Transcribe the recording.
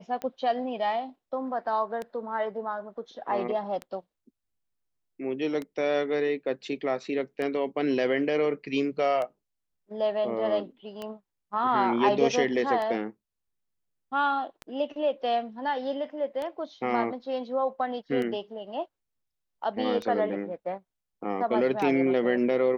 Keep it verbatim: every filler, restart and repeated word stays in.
ऐसा कुछ चल नहीं रहा है। तुम बताओ अगर तुम्हारे दिमाग में कुछ हाँ, आइडिया है तो। मुझे लगता है अगर एक अच्छी क्लास ही रखते हैं तो अपन लेवेंडर और क्रीम का लेवेंडर आ, एंड क्रीम। हम्म हाँ ये दो आइडिया तो शेड ले अच्छा सकते है। हैं। हाँ लिख लेते हैं, है ना, ये लिख लेते हैं, कुछ बाद हाँ। में चेंज हुआ ऊपर नीचे हम्म। देख लेंगे। अभी हाँ ये ऐसा कर कलर लिख लेंगे। लेते हैं। हाँ समझ कलर में आ गया थीम मुझे। लेवेंडर और